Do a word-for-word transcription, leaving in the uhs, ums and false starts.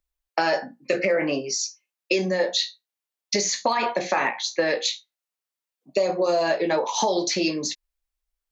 uh, the Pyrenees, in that despite the fact that there were, you know, whole teams